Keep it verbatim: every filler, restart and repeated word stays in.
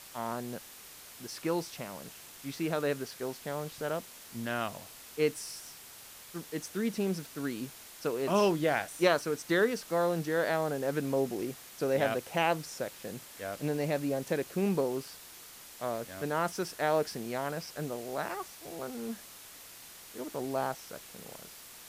on the skills challenge. Do you see how they have the skills challenge set up? No. It's it's three teams of three. So it's Oh, yes. Yeah, so it's Darius Garland, Jarrett Allen, and Evan Mobley. So they have yep. the Cavs section. Yep. And then they have the Antetokounmpos, uh, yep. Thanasis, Alex, and Giannis. And the last one, I forget what the last section was.